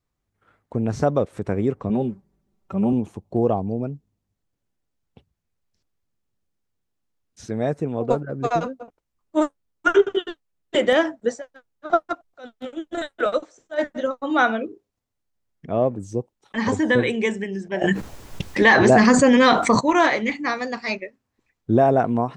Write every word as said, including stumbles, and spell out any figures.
كنا سبب في تغيير قانون قانون في الكورة عموما. سمعت الموضوع ده قبل كده؟ كل ده بسبب قانون الاوف سايد اللي هم عملوه. اه بالظبط. انا حاسه ده اوفسايد. بانجاز بالنسبه لنا. لا بس انا لا حاسه ان انا فخوره ان احنا عملنا حاجه. لا لا ما